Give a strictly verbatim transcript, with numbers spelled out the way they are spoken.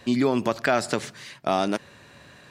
Миллион подкастов на